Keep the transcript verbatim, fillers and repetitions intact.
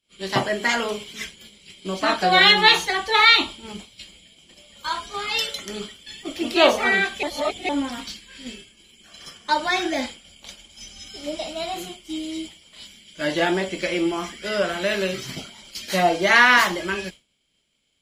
Yo sampean telu. Nopo satu ae wis, satu ae. Apa iki? Iki sakit. Apa iki? Nenek-nenek siji. Gaya ame dikei moh. Eh, lele. Gaya nek mang